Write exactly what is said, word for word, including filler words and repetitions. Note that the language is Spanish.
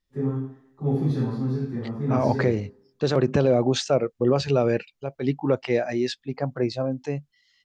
tema, cómo funciona más o menos el tema final, Ah, sí ok. sería. Entonces ahorita le va a gustar. Vuélvasela a ver la película que ahí explican precisamente